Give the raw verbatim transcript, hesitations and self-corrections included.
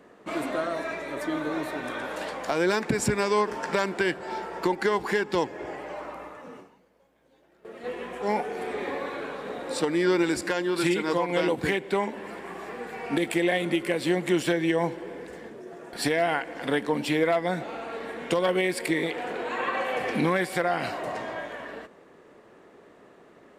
Está haciendo uso. Adelante, senador Dante. ¿Con qué objeto? Oh. Sonido en el escaño del sí, senador con Dante. El objeto de que la indicación que usted dio sea reconsiderada, toda vez que nuestra